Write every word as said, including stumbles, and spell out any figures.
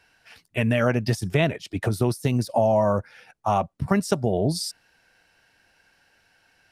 And they're at a disadvantage because those things are uh, principles